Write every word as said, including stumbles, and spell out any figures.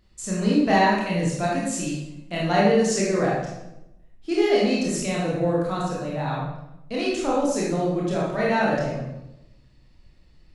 Sim leaned back in his bucket seat and lighted a cigarette. He didn't need to scan the board constantly now. Any trouble signal would jump right out at him.